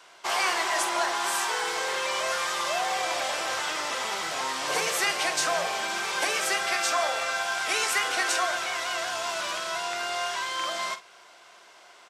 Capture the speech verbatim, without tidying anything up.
He's in control. He's in control. He's in control.